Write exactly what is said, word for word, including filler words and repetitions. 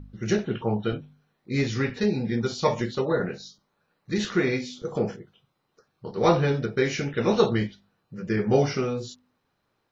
projected content is retained in the subject's awareness. This creates a conflict. On the one hand, the patient cannot admit that the emotions